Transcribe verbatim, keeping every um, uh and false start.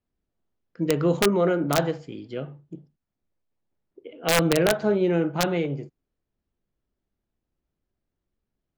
근데 그 호르몬은 낮에 쓰이죠. 아, 멜라토닌은 밤에 이제